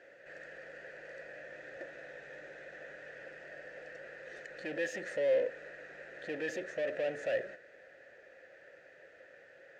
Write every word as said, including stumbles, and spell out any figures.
QBasic for QBasic four point five.